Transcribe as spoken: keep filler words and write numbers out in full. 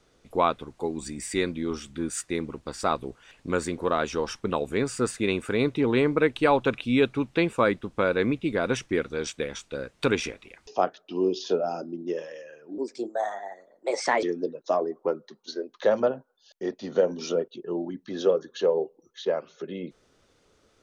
quatro com os incêndios de setembro passado, mas encoraja os penalvenses a seguir em frente e lembra que a autarquia tudo tem feito para mitigar as perdas desta tragédia. De facto, será a minha última mensagem de Natal enquanto Presidente de Câmara. Tivemos aqui o episódio que já, que já referi,